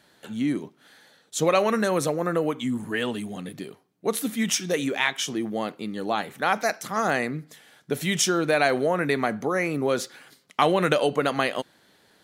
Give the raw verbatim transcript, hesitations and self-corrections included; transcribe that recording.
you. So what I want to know is I want to know what you really want to do. What's the future that you actually want in your life? Now, at that time, the future that I wanted in my brain was I wanted to open up my own